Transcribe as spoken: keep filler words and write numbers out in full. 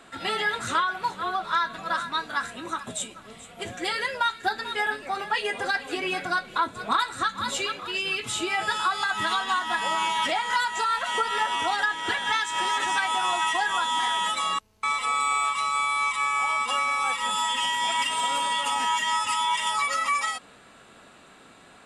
Meylenin halımı oğul adım Rahman Rahim hak üçün. İrtlerinin maktadım derim koluma yetigat yeri yetigat atman hak üçün deyip şiirden Allah Teala'da ben racanım gözlerim torap bir taş kıyım kızaydan ol kör vaklar.